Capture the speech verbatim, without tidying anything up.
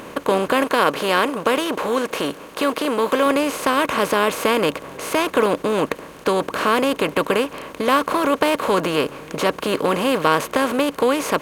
कोंकण का अभियान बड़ी भूल थी, क्योंकि मुगलों ने साठ हजार सैनिक, सैकड़ों ऊंट, तोपखाने के टुकड़े, लाखों रुपए खो दिए, जबकि उन्हें वास्तव में कोई